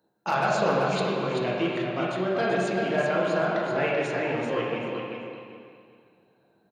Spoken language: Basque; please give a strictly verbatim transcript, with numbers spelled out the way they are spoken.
Arazo logistikoengatik batzuetan ezin dira gauzak nahi bezain ondo egin.